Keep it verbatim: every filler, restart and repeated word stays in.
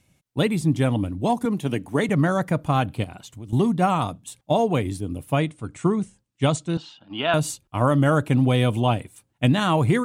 Ladies and gentlemen, welcome to the Great America Podcast with Lou Dobbs, always in the fight for truth, justice, and yes, our American way of life. And now, here